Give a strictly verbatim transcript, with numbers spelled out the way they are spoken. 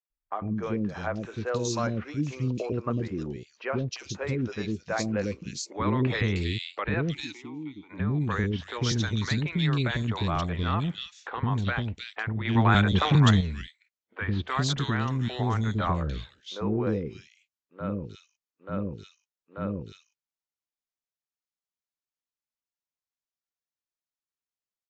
I'm going to have to sell my creaking automobile just to pay for this dang levy. Well, okay, but if New Bridge still isn't making your banjo loud enough, come on back, and we will add a tone rate. They start at around four hundred dollars. No way. No, no, no.